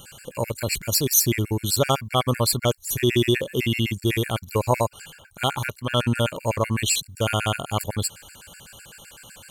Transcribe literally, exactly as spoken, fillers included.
آتش پس سیروزه به مناسبت عید اضحی حتما آرامش در افغانستان